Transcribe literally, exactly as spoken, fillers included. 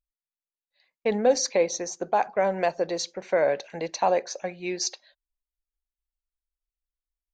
In most cases, the background method is preferred and italics are used.